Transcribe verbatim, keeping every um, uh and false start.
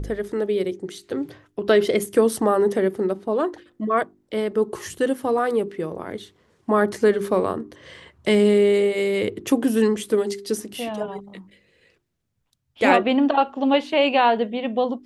tarafında bir yere gitmiştim. O da işte eski Osmanlı tarafında falan. Mar e, böyle kuşları falan yapıyorlar. Martıları falan. E, çok üzülmüştüm açıkçası küçükken. Ya. Ya Gel. benim de aklıma şey geldi. Biri balık